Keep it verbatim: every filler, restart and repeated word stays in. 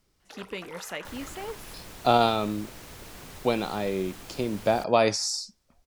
keeping your psyche safe? Um, when I came back, well, I,